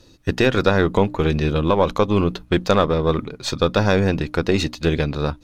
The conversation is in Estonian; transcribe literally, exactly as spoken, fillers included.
Et R-tähega konkurendid on lavalt kadunud, võib tänapäeval seda täheühendit ka teisiti tõlgendada.